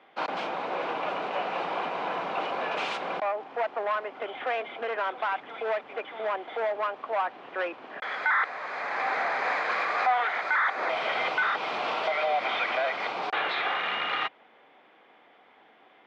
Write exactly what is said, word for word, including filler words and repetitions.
Well, fourth alarm has been transmitted on box four six one four one Clark Street.